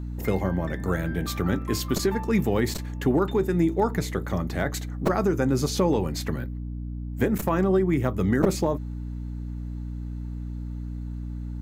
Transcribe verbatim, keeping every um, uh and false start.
Philharmonic Grand Instrument is specifically voiced to work within the orchestra context rather than as a solo instrument. Then finally we have the Miroslav